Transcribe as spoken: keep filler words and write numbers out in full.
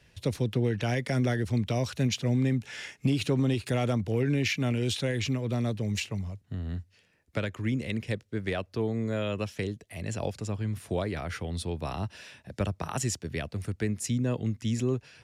der Photovoltaikanlage vom Dach den Strom nimmt, nicht ob man nicht gerade einen polnischen, einen österreichischen oder einen Atomstrom hat. Mhm. Bei der Green N C A P-Bewertung, äh, da fällt eines auf, das auch im Vorjahr schon so war. Bei der Basisbewertung für Benziner und Diesel,